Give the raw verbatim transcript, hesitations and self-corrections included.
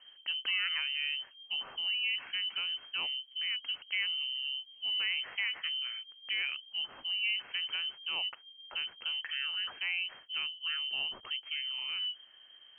跟大家由于我所以是人生这个点，我们现在对我所以是人生，人生开了谁，这关我自己人。